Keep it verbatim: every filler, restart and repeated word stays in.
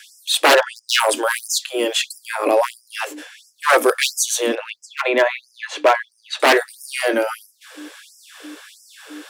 Spider-Man, Charles Muransky, and she's got along with whoever else is in like ninety-nine Spider Spider-Man. Uh,